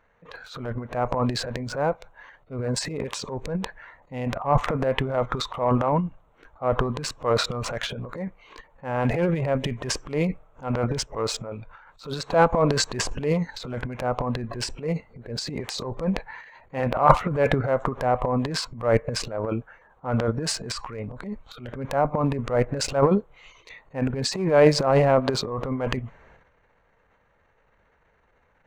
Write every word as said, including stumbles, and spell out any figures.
So let me tap on the settings app. You can see it's opened, and after that you have to scroll down uh, to this personal section. Okay, and here we have the display under this personal. So just tap on this display. So let me tap on the display. You can see it's opened, and after that you have to tap on this brightness level under this screen. Okay, so let me tap on the brightness level, and you can see guys, I have this automatic